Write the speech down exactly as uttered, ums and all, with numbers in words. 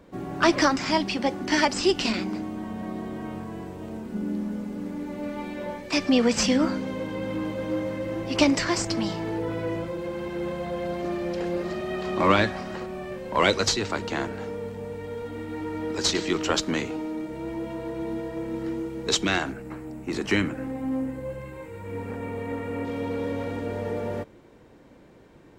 I can't help you, but perhaps he can. Take me with you. You can trust me. All right. All right, let's see if I can. Let's see if you'll trust me. This man, he's a German.